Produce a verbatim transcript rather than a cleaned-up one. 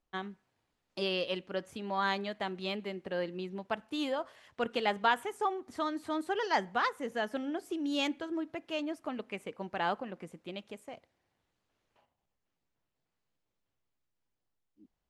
eh, el próximo año también dentro del mismo partido, porque las bases son, son, son solo las bases, o sea, son unos cimientos muy pequeños con lo que se, comparado con lo que se tiene que hacer.